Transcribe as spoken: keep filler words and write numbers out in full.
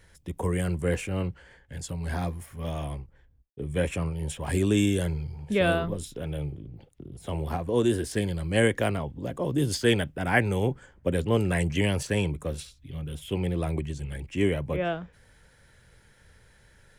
the Korean version, and some we have um, a version in Swahili, and so yeah. it was, and then some will have, oh, this is a saying in America now. Like, oh, this is a saying that, that I know, but there's no Nigerian saying because, you know, there's so many languages in Nigeria. But yeah.